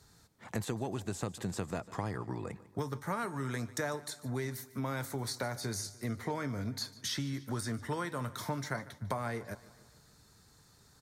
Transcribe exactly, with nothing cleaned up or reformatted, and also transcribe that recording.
And so what was the substance of that prior ruling? Well, the prior ruling dealt with Maya Forstadter's employment. She was employed on a contract by a